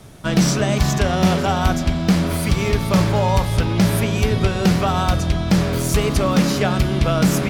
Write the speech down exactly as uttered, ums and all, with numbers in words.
Ein schlechter Rat, viel verworfen, viel bewahrt. Seht euch an, was wir